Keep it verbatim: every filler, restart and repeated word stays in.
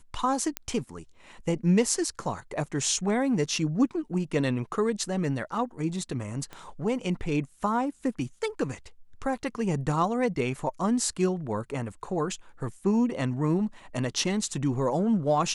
positively that Missus Clark, after swearing that she wouldn't weaken and encourage them in their outrageous demands, went and paid five fifty. Think of it! Practically a dollar a day for unskilled work and, of course, her food and room and a chance to do her own washing